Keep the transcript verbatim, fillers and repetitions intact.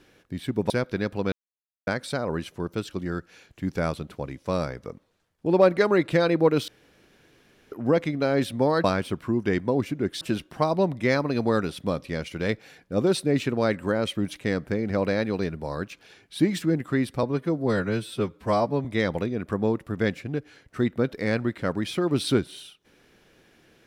The supervisor accept and implement back salaries for fiscal year two thousand twenty-five. Well, the Montgomery County Board of recognized March approved a motion to extend Problem Gambling Awareness Month yesterday. Now, this nationwide grassroots campaign held annually in March seeks to increase public awareness of problem gambling and promote prevention, treatment, and recovery services.